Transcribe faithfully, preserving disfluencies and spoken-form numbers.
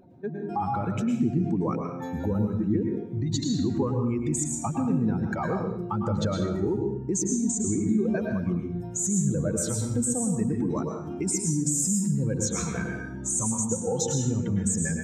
ආකාරකින් දෙකින් පුළුවන්. ගුවන් විදුලිය, ඩිජිටල් රූපවාහිනියේ තිස් අට වෙනි නාලිකාව, අන්තර්ජාලය හෝ S B S radio app මගින් සිංහල වැඩසටහනට සවන් දෙන්න පුළුවන්. S B S සිංහල වැඩසටහන සමස්ත ඕස්ට්‍රේලියාවටම ඇසෙන